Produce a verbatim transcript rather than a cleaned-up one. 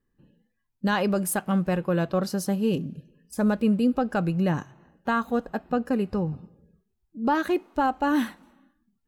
Naibagsak ang perkulator sa sahig sa matinding pagkabigla, takot at pagkalito. Bakit, Papa?